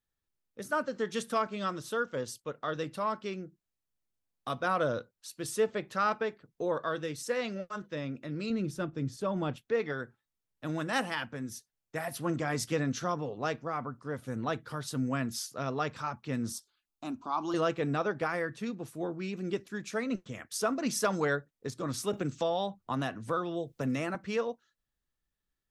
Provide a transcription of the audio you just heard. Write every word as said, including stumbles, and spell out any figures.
it's not that they're just talking on the surface, but are they talking about a specific topic, or are they saying one thing and meaning something so much bigger? And when that happens, that's when guys get in trouble, like Robert Griffin, like Carson Wentz, uh, like Hopkins, and probably like another guy or two before we even get through training camp. Somebody somewhere is going to slip and fall on that verbal banana peel.